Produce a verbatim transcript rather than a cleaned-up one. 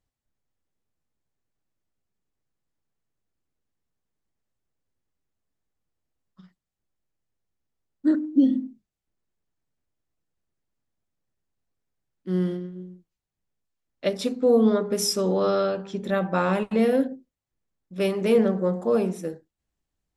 Hum, é tipo uma pessoa que trabalha vendendo alguma coisa?